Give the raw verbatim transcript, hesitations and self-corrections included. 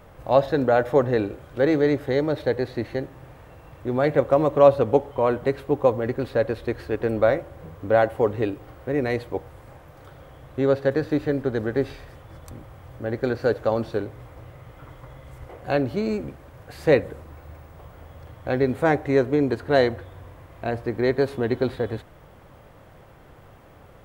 Austin Bradford Hill, very, very famous statistician. You might have come across a book called Textbook of Medical Statistics written by Bradford Hill, very nice book. He was statistician to the British Medical Research Council, and he said, and in fact he has been described as the greatest medical statistician